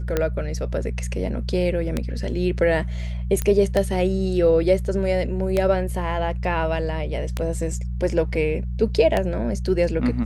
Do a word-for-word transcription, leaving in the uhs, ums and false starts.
que hablaba con mis papás de que es que ya no quiero, ya me quiero salir, pero era, es que ya estás ahí o ya estás muy, muy avanzada, cábala, y ya después haces pues lo que tú quieras, ¿no? Estudias lo que uh-huh.